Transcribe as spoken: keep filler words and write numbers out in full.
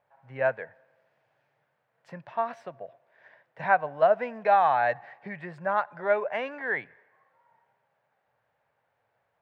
the other. It's impossible to have a loving God who does not grow angry.